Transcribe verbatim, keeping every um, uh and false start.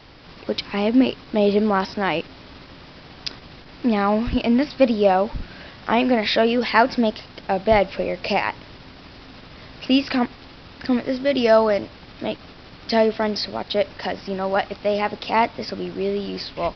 which I have made, made him last night. Now, in this video, I'm going to show you how to make a bed for your cat. Please com comment this video and make tell your friends to watch it, because you know what, if they have a cat, this will be really useful.